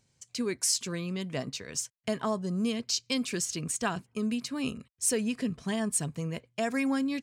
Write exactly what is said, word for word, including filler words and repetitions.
to extreme adventures and all the niche, interesting stuff in between. So you can plan something that everyone your